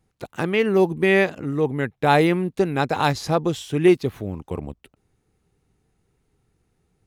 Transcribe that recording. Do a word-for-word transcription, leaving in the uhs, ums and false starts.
تہٕ امے لوٚگ مےٚ لوٚگ مےٚ ٹایم تہٕ نتہٕ آسہٕ ہا بہٕ سُلے ژےٚ فون کوٚرمُت۔